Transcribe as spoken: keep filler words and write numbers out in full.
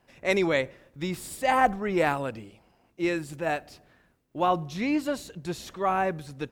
Anyway, the sad reality is that while Jesus describes the